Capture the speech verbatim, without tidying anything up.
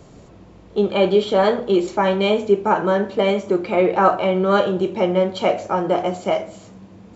In addition, its finance department plans to carry out annual independent checks on the assets